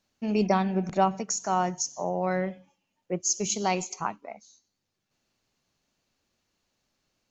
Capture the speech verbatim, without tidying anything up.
Can be done with graphics cards or with specialized hardware.